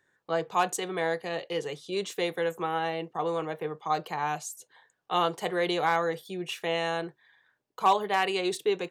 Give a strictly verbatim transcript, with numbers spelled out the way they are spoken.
Like, Pod Save America is a huge favorite of mine, probably one of my favorite podcasts. Um, TED Radio Hour, a huge fan. Call Her Daddy, I used to be a big